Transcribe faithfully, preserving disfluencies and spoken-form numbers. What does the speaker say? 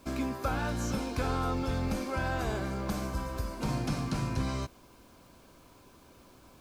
can find some common ground.